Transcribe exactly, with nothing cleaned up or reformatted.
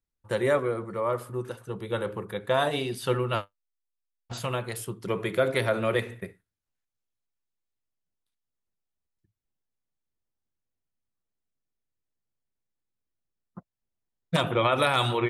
gustaría pr- probar frutas tropicales, porque acá hay solo una zona que es subtropical, que es al noreste. A probar las hamburguesas.